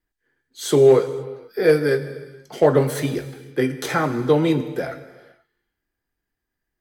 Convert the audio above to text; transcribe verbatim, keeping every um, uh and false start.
så eh, har de fel. Det kan de inte.